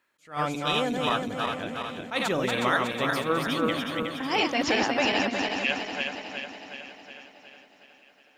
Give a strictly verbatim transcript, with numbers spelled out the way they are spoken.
Strong and Mark Madonna. Hi, Jillian and Mark. Thanks for being here. Hi, thanks for having us.